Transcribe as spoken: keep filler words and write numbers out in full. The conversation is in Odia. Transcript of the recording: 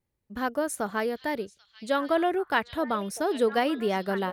ଭାଗ ସହାୟତାରେ ଜଙ୍ଗଲରୁ କାଠ ବାଉଁଶ ଯୋଗାଇ ଦିଆଗଲା ।